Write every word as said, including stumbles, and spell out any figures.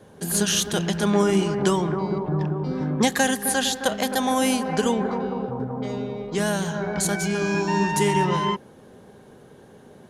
Кажется, что это мой дом. Мне кажется, что это мой друг. Я посадил дерево